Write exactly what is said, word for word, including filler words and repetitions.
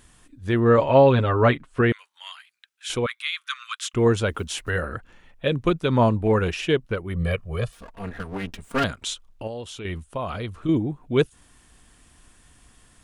They were all in a right frame of mind, so I gave them what stores I could spare and put them on board a ship that we met with on her way to France, all save five who, with